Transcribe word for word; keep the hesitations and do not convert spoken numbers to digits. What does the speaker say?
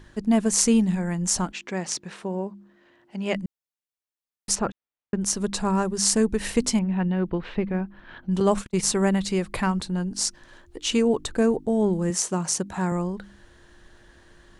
had never seen her in such dress before, and yet such difference of attire was so befitting her noble figure and lofty serenity of countenance that she ought to go always thus apparelled.